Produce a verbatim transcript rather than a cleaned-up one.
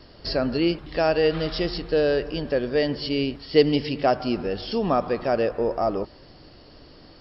Alexandrii, care necesită intervenții semnificative. Suma pe care o aloc